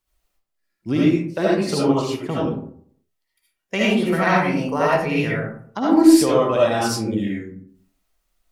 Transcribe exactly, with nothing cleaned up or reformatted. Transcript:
Lee, thank you so much for coming. Thank you for having me. Glad to be here. I'm going to start by asking you,